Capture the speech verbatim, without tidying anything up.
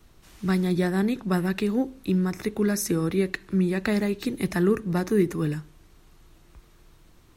Baina jadanik badakigu immatrikulazio horiek milaka eraikin eta lur batu dituela.